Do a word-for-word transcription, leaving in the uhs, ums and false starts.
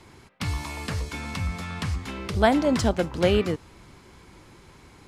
Blend until the blade is